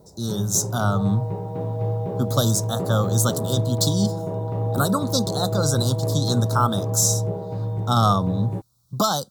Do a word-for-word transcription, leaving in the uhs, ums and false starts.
is um, who plays Echo is like an amputee, and I don't think Echo's an amputee in the comics. Um, but